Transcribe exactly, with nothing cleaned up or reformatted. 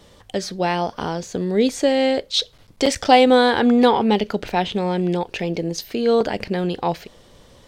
as well as some research. Disclaimer, I'm not a medical professional, I'm not trained in this field, I can only offer